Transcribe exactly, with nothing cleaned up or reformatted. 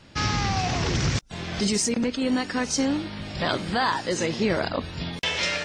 Did you see Mickey in that cartoon? Now that is a hero.